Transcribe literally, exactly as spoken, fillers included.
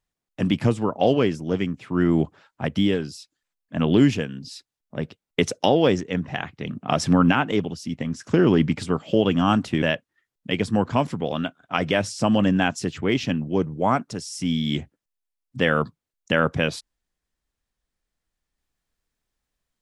And because we're always living through ideas and illusions, like it's always impacting us, and we're not able to see things clearly because we're holding on to that make us more comfortable. And I guess someone in that situation would want to see their therapist